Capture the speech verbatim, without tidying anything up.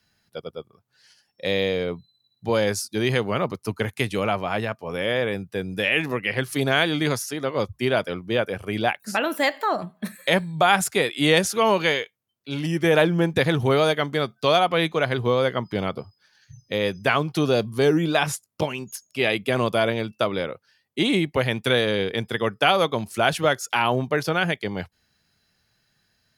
Ta, ta, ta, ta. Eh, pues yo dije, bueno, pues tú crees que yo la vaya a poder entender porque es el final. Y él dijo, sí, loco, tírate, olvídate, relax. ¿Baloncesto? Es básquet y es como que literalmente es el juego de campeonato. Toda la película es el juego de campeonato. Eh, down to the very last point que hay que anotar en el tablero. Y pues entre, entrecortado con flashbacks a un personaje que me